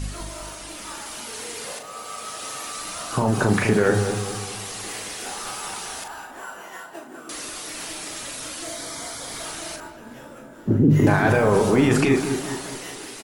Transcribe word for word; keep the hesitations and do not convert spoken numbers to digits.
Home computer. Nada, güey, es que